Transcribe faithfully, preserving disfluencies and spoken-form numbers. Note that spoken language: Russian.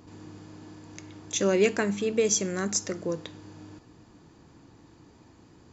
человек амфибия семнадцатый год